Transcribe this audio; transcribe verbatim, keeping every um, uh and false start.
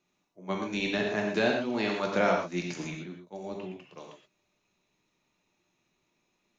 Uma menina andando em uma trave de equilíbrio com um adulto pronto.